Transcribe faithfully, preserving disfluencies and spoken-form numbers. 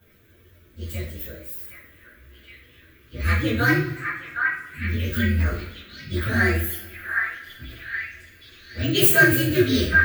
You dirty foot. You have your bun, and you didn't know, because when this comes into being,